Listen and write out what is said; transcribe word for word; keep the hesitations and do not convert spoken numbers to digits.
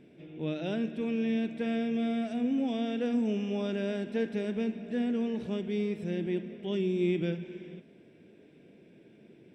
وآتوا اليتامى أموالهم ولا تتبدلوا الخبيث بالطيب